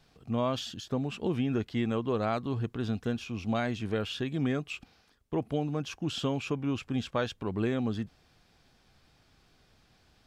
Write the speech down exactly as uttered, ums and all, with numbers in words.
Nós estamos ouvindo aqui na Eldorado representantes dos mais diversos segmentos propondo uma discussão sobre os principais problemas e